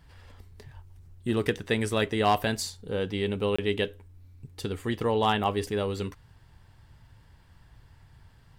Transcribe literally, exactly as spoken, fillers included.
You look at the things like the offense, uh, the inability to get to the free throw line. Obviously, that was improved.